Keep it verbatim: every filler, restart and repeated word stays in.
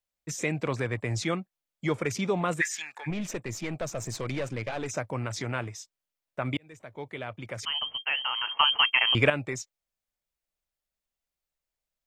centros de detención y ofrecido más de cinco mil setecientas asesorías legales a connacionales. También destacó que la aplicación de migrantes